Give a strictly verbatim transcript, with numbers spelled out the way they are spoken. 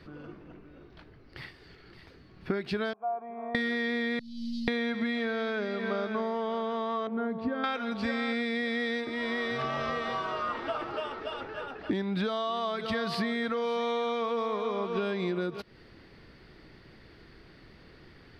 فکر غریبی منو نکردی، اینجا کسی رو غیر